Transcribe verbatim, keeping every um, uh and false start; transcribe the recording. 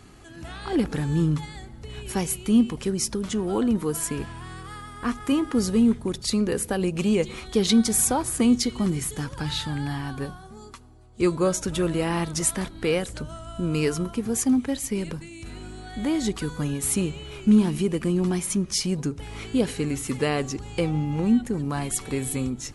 Olha para mim. Faz tempo que eu estou de olho em você. Há tempos venho curtindo esta alegria que a gente só sente quando está apaixonada. Eu gosto de olhar, de estar perto, mesmo que você não perceba. Desde que eu conheci, minha vida ganhou mais sentido e a felicidade é muito mais presente.